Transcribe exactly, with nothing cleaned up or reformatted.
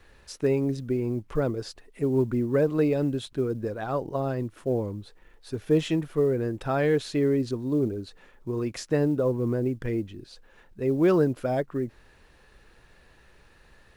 things being premised, it will be readily understood that outline forms sufficient for an entire series of lunars will extend over many pages. They will, in fact, re